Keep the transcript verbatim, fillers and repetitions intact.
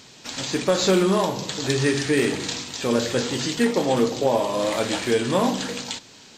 C'est pas seulement des effets sur la spasticité, comme on le croit habituellement,